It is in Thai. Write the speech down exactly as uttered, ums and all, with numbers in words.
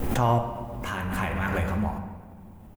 ชอบทานไข่มากเลยครับหมอ